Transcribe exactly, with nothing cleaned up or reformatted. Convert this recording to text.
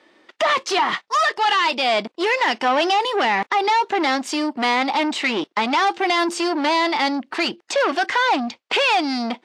Gotcha! Look what I did! You're not going anywhere. I now pronounce you man and tree. I now pronounce you man and creep. Two of a kind. Pinned!